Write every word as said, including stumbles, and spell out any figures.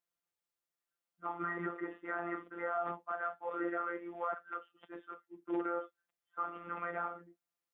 Los medios que se han empleado para poder averiguar los sucesos futuros son innumerables.